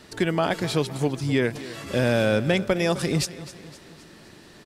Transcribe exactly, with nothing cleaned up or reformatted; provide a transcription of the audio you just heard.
kunnen maken, zoals bijvoorbeeld hier uh, mengpaneel geïnstalleerd.